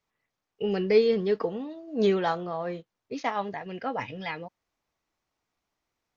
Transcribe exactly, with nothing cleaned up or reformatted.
Mình đi hình như cũng nhiều lần rồi, biết sao không, tại mình có bạn làm